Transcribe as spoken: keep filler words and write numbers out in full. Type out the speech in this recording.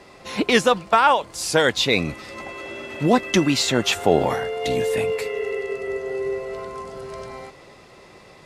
is about searching. What do we search for, do you think?